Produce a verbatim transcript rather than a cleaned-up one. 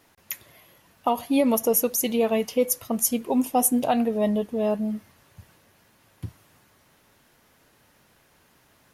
Auch hier muss das Subsidiaritätsprinzip umfassend angewendet werden.